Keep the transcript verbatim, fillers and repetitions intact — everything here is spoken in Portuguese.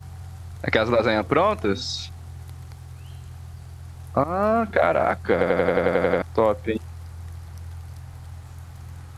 Aquelas lasanhas prontas? Ah, caraca. Top, hein?